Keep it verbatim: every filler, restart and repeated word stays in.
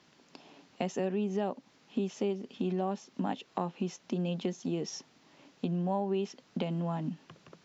As A result, he says he lost much of his teenage years in more ways than one.